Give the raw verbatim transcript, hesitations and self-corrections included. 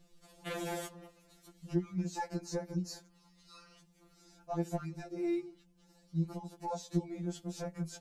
Dream is second seconds. I find that A equals plus two meters per second.